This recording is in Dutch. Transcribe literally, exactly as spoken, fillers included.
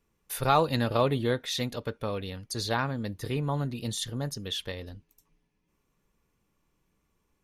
Vrouw in een rode jurk zingt op het podium, tezamen met drie mannen die instrumenten bespelen.